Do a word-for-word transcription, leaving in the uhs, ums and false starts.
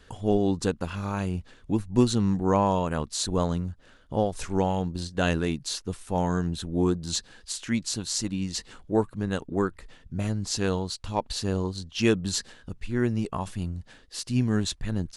Holds at the high, with bosom broad outswelling, all throbs, dilates the farms, woods, streets of cities, workmen at work, mansails, topsails, jibs appear in the offing, steamers pennant